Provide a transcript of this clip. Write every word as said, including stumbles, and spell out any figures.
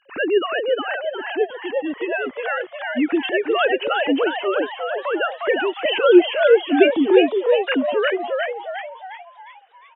You can take life and wait for it. Find out, find out, find out.